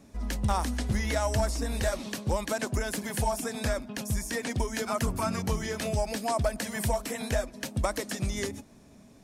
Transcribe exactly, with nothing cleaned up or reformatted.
Ah, we are watching them. One penny friends we forcing them. Sisi any boy, my papa no boy, mo mo banti we fucking them. Back at the knee.